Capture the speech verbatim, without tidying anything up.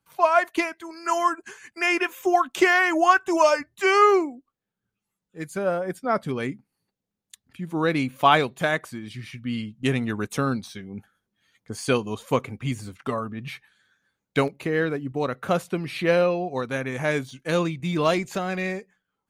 five can't do nor native four K. What do I do? It's uh, it's not too late. If you've already filed taxes, you should be getting your return soon. Because sell those fucking pieces of garbage. Don't care that you bought a custom shell or that it has L E D lights on it.